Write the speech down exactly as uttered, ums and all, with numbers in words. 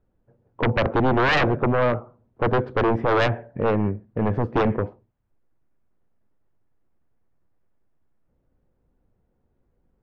compartir ideas de cómo fue tu experiencia allá en, en esos tiempos.